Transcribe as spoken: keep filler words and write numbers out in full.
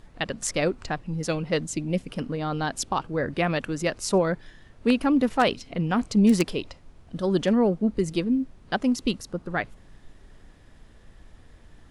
added the scout, tapping his own head significantly on that spot where Gamut was yet sore. We come to fight, and not to musicate. Until the general whoop is given, nothing speaks but the rifle.